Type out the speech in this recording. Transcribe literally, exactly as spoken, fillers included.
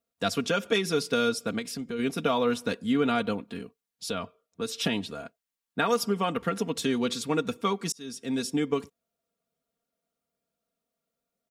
That's what Jeff Bezos does. That makes him billions of dollars that you and I don't do. So let's change that. Now let's move on to principle two, which is one of the focuses in this new book